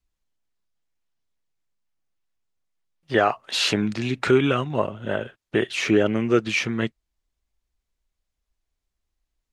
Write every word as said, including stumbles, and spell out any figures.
Ya şimdilik öyle ama yani ve şu yanında düşünmek